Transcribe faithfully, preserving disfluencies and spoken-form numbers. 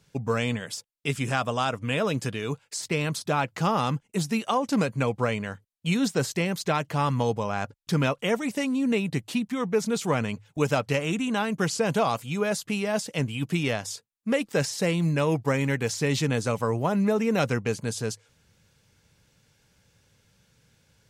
No-brainers. If you have a lot of mailing to do, Stamps dot com is the ultimate no-brainer. Use the Stamps dot com mobile app to mail everything you need to keep your business running with up to eighty-nine percent off U S P S and U P S. Make the same no-brainer decision as over one million other businesses.